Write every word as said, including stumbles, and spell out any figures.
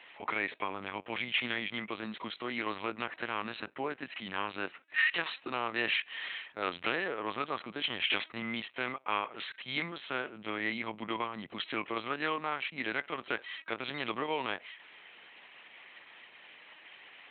V okraji spáleného Poříčí na jižním Plzeňsku stojí rozhledna, která nese poetický název Šťastná věž. Zde je rozhledna skutečně šťastným místem a s kým se do jejího budování pustil, prozradil naší redaktorce Kateřině Dobrovolné.